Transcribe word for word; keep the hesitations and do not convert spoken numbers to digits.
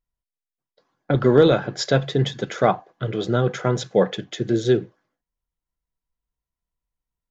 A gorilla had stepped into the trap and was now transported to the zoo.